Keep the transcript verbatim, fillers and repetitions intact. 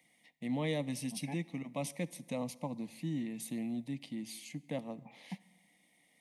Et moi, il y avait cette okay. idée que le basket, c'était un sport de filles, et c'est une idée qui est super